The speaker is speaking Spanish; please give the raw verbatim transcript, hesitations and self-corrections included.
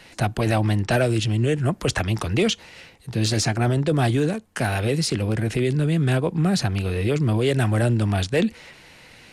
esta puede aumentar o disminuir, ¿no? Pues también con Dios. Entonces el sacramento me ayuda cada vez, si lo voy recibiendo bien, me hago más amigo de Dios, me voy enamorando más de Él.